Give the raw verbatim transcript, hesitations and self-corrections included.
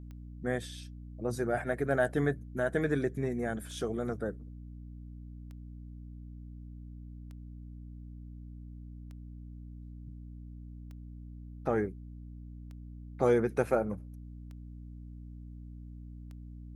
ماشي خلاص، يبقى احنا كده نعتمد نعتمد الاتنين يعني في الشغلانة بتاعتنا. طيب. طيب اتفقنا.